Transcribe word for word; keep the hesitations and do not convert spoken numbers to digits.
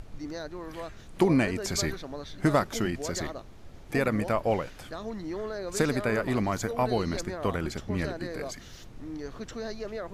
Tunne itsesi, hyväksy itsesi, tiedä mitä olet. Selvitä ja ilmaise avoimesti todelliset mielipiteesi.